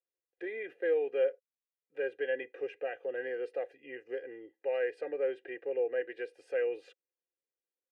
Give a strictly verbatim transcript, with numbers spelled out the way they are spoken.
do you feel that there's been any pushback on any of the stuff that you've written by some of those people, or maybe just the sales